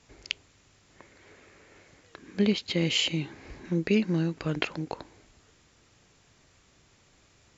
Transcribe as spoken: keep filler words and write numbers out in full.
блестящие убей мою подругу